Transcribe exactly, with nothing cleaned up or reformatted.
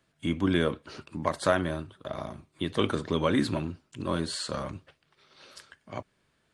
и были борцами не только с глобализмом, но и с